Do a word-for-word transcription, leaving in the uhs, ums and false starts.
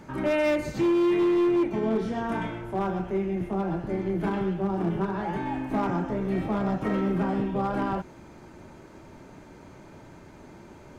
Este roja, fora teme, fora teme, vai embora, vai. Fora teme, fora teme, vai embora.